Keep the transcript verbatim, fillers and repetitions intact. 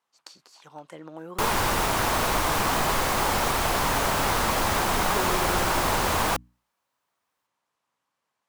qui, qui rend tellement heureux.